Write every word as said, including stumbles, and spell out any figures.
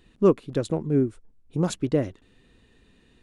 Look, he does not move. He must be dead.